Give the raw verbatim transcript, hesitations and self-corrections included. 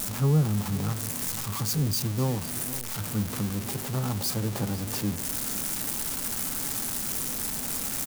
Hwyr am hynna, achos es I ddod ac mae'n cymryd tipyn o amser I gyrraedd y tŷ.